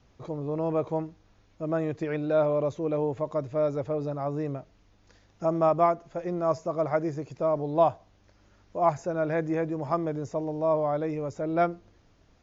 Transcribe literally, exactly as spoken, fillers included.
ذنوبكم ومن يطع الله ورسوله فقد فاز فوزا عظيما. أما بعد فإن أصدق الحديث كتاب الله وأحسن الهدي هدي محمد صلى الله عليه وسلم